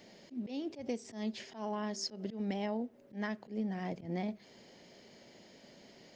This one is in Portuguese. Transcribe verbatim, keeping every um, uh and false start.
Bem interessante falar sobre o mel na culinária, né?